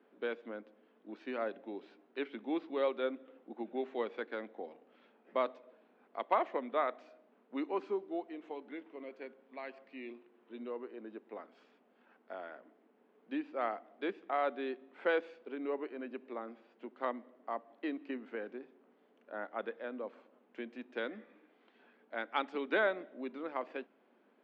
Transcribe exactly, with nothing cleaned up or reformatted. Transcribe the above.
birthment. We'll see how it goes. If it goes well, then we could go for a second call. But apart from that, we also go in for grid-connected large-scale renewable energy plants. Um, these, are, these are the first renewable energy plants to come up in Cape Verde uh, at the end of twenty ten. And until then, we didn't have such